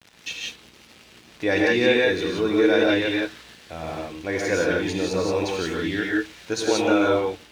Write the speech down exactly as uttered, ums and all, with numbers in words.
The idea is a really good idea. Um, like I said, I've been using those other ones for a year. This one, though,